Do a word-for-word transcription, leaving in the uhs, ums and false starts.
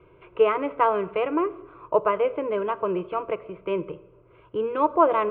que han estado enfermas o padecen de una condición preexistente y no podrán